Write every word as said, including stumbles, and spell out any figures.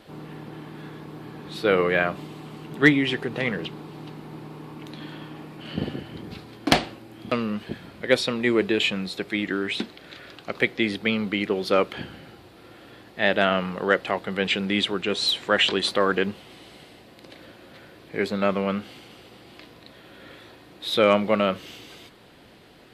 So yeah, reuse your containers. Um, I got some new additions to feeders. I picked these bean beetles up at um, a reptile convention. These were just freshly started. Here's another one. So I'm gonna